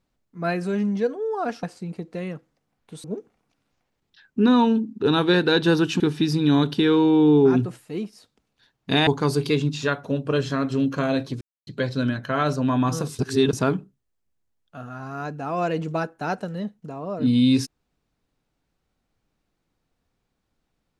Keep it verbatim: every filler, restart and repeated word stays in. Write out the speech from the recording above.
Mas hoje em dia não acho assim que tenha. Tu sabe? Não, eu, na verdade, as últimas que eu fiz em nhoque, Ah, eu. tu fez? É, por causa que a gente já compra já de um cara que vem aqui perto da minha casa, uma massa Ah, caseira, sabe? ah, da hora, é de batata, né? Da hora. E